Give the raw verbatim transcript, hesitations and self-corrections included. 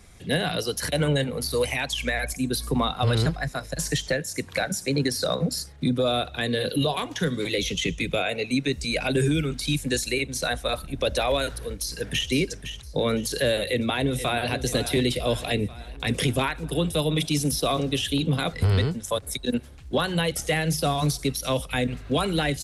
ne? Also Trennungen und so, Herzschmerz, Liebeskummer. Aber mhm. ich habe einfach festgestellt, es gibt ganz wenige Songs über eine Long-Term-Relationship, über eine Liebe, die alle Höhen und Tiefen des Lebens einfach überdauert und äh, besteht. Und äh, in meinem Fall hat es natürlich auch einen, einen privaten Grund, warum ich diesen Song geschrieben habe. Mhm. Inmitten von vielen One-Night-Stand-Songs gibt es auch ein One-Life